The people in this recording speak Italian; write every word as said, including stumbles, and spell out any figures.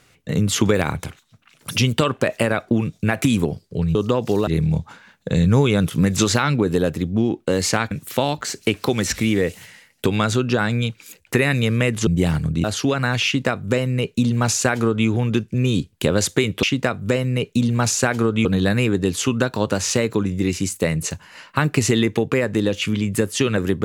insuperata. Jim Thorpe era un nativo, un... dopo la eh, noi mezzosangue della tribù eh, Sac Fox, e come scrive Tommaso Giagni, tre anni e mezzo indiano. La sua nascita venne il massacro di Wounded Knee, che aveva spento la venne il massacro di nella neve del Sud Dakota, secoli di resistenza. Anche se l'epopea della civilizzazione avrebbe